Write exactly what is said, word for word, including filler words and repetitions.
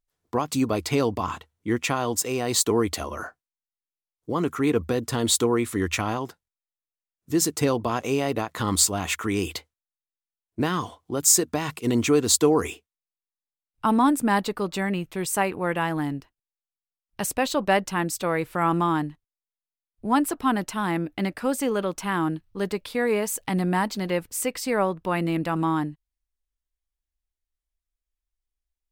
Brought to you by Talebot, your child's A I storyteller. Want to create a bedtime story for your child? Visit talebot A I dot com slash create. Now, let's sit back and enjoy the story. Amon's Magical Journey Through Sightward Island. A special bedtime story for Amon. Once upon a time, in a cozy little town, lived a curious and imaginative six-year-old boy named Amon.